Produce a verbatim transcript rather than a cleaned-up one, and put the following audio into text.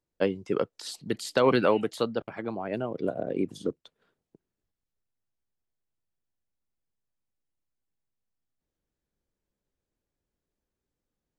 اي انت بقى بتس- بتستورد او بتصدر حاجة معينة ولا ايه بالظبط؟